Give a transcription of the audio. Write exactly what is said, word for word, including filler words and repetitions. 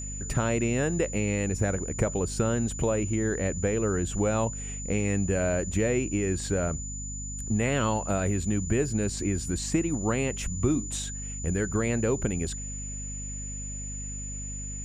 tight end, and has had a, a couple of sons play here at Baylor as well. And uh, Jay is uh, now, uh, his new business is the City Ranch Boots, and their grand opening is